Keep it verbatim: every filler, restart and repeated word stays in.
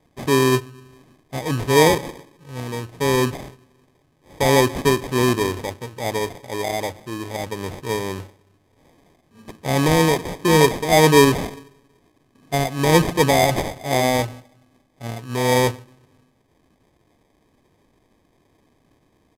to uh, exhort and encourage fellow church leaders. I think that is a lot of who you have in this room. I know that experienced elders, uh, most of us are uh, more